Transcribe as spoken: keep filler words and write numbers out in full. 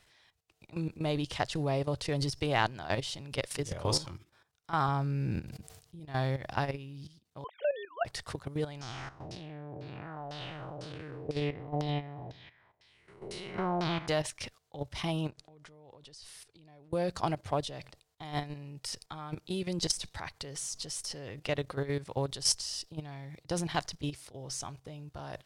maybe catch a wave or two and just be out in the ocean, get physical. Yeah, awesome. Um, you know, I like to cook a really nice desk or paint or draw or just, you know, work on a project. And um, even just to practice, just to get a groove, or just, you know, it doesn't have to be for something, but